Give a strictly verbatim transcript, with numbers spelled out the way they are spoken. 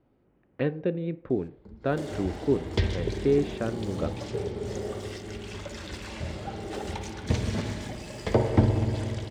Anthony Poon, Tan Soo Khoon, and K Shanmugam.